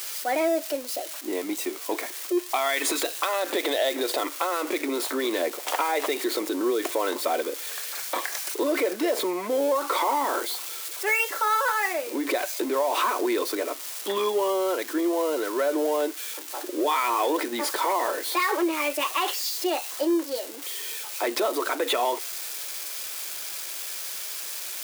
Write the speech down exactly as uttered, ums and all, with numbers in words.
What I was going to say. Yeah, me too. Okay. All right, assistant, I'm picking the egg this time. I'm picking this green egg. I think there's something really fun inside of it. Look at this, more cars. Three cars. We've got, and they're all Hot Wheels. We got a blue one, a green one, and a red one. Wow, look at these cars. That one has an extra engine. It does. Look, I bet y'all